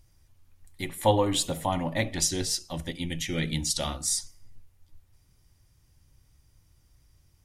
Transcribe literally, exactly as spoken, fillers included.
It follows the final ecdysis of the immature instars.